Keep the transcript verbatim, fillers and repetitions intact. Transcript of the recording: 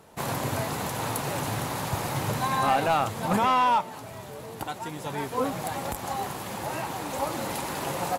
Hala. Na. Touching sa rito.